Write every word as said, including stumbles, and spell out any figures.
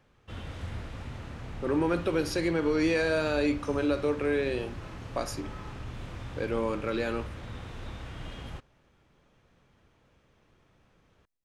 Por un momento pensé que me podía ir a comer la torre fácil, pero en realidad no.